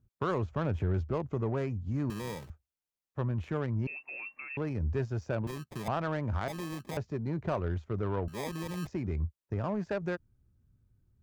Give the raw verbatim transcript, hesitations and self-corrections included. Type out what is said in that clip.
Burroughs Furniture is built for the way you live. From ensuring you and disassembly to honoring highly requested new colors for their award-winning seating, they always have their